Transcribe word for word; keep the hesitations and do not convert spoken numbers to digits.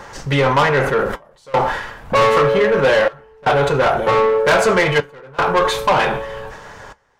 be a minor third chord. So from here to there, that note to that note, that's a major third, and that works fine.